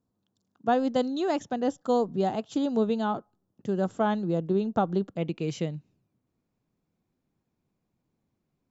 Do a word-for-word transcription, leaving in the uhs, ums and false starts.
but with the new expanded scope we are actually moving out to the front we are doing public education